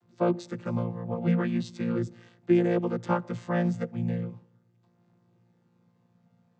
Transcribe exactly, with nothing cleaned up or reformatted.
folks to come over. What we were used to is being able to talk to friends that we knew.